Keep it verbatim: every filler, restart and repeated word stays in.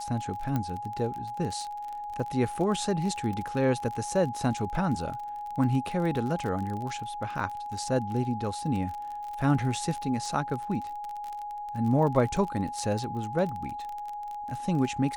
Sancho Panza, the doubt is this, that the aforesaid history declares that the said Sancho Panza, when he carried a letter on your worship's behalf to the said Lady Dulcinea, found her sifting a sack of wheat, and more by token it says it was red wheat, a thing which makes